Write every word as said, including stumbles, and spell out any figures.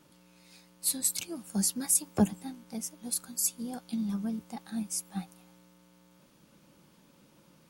Sus triunfos más importantes los consiguió en la Vuelta a España.